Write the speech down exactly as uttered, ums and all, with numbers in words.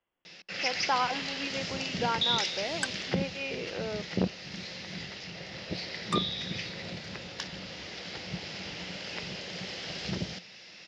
शायद ताल मूवी में कोई गाना आता है उसमें आ,